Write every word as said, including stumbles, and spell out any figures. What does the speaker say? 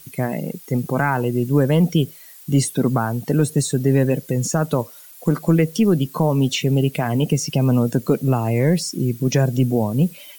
e temporale dei due eventi disturbante. Lo stesso deve aver pensato quel collettivo di comici americani che si chiamano The Good Liars, i bugiardi buoni,